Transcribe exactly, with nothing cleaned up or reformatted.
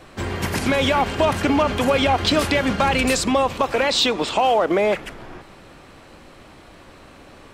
Man, y'all fucked him up the way y'all killed everybody in this motherfucker. That shit was hard, man.